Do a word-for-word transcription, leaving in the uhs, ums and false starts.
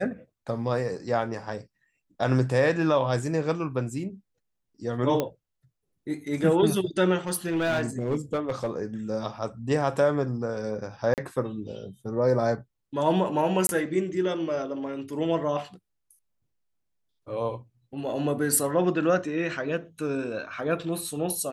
طب ما يعني حي... انا متهيألي لو عايزين يغلوا البنزين يعملوه. اه ي- يجوزوا تامر حسني المية عزيز. الجواز ده خل... ال... هت- دي هتعمل آه، هيكفر ال- في الرأي العام. ما هم ما هم سايبين دي لما لما ينطروه مرة واحدة. اه هم هم بيسربوا دلوقتي ايه، حاجات حاجات نص نص